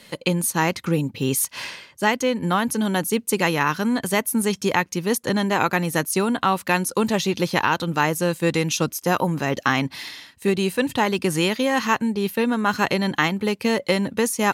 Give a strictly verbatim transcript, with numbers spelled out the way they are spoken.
Inside Greenpeace. Seit den neunzehnhundertsiebziger Jahren setzen sich die AktivistInnen der Organisation auf ganz unterschiedliche Art und Weise für den Schutz der Umwelt ein. Für die fünfteilige Serie hatten die FilmemacherInnen Einblicke in bisher